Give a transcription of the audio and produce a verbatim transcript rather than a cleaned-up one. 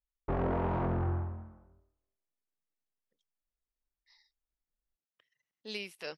Listo.